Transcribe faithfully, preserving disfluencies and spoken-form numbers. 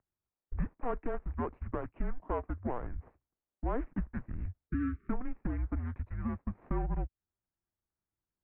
This podcast is brought to you by Kim Crawford Wines. Life is busy. There's so many things that you need to do this with so little